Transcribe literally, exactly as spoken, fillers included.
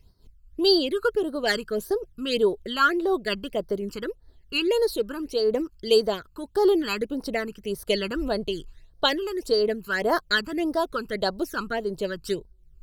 మీ ఇరుగుపొరుగు వారికోసం మీరు లాన్లో గడ్డి కత్తిరించడం, ఇళ్లను శుభ్రం చేయడం లేదా కుక్కలను నడిపించడానికి తీసుకెళ్లడం వంటి పనులను చేయడం ద్వారా అదనంగా కొంత డబ్బు సంపాదించవచ్చు.